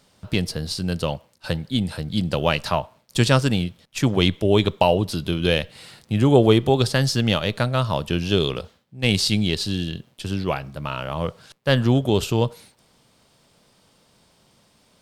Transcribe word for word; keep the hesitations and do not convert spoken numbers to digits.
变成是那种很硬很硬的外套，就像是你去微波一个包子，对不对？你如果微波个三十秒，哎，刚刚好就热了，内心也是就是软的嘛。然后，但如果说